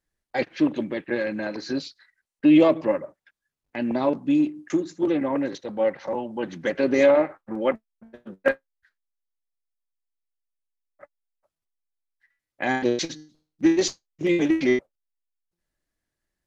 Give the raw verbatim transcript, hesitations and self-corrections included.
actual competitor analysis to your product, and now be truthful and honest about how much better they are and what. And this be very clear.